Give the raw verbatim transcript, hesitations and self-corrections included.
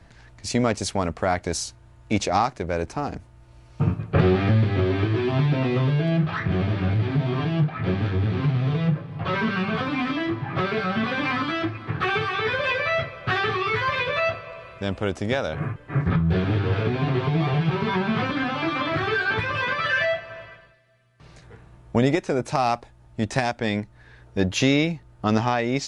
because you might just want to practice each octave at a time. Then put it together. When you get to the top, you're tapping the G on the high E string.